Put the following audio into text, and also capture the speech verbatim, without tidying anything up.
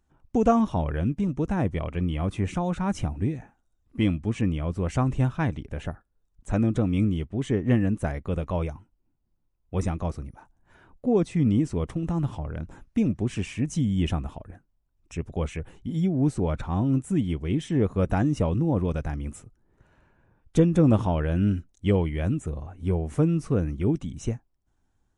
不当好人并不代表着你要去烧杀抢掠，并不是你要做伤天害理的事儿，才能证明你不是任人宰割的羔羊。我想告诉你们，过去你所充当的好人，并不是实际意义上的好人，只不过是一无所长、自以为是和胆小懦弱的代名词。真正的好人有原则、有分寸、有底线。